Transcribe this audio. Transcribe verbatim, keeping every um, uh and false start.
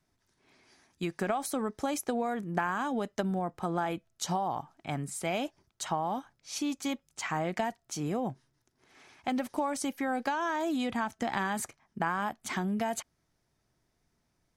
You could also replace the word 나 with the more polite 저 and say 저 시집 잘 갔지요. And of course, if you're a guy, you'd have to ask 나 장가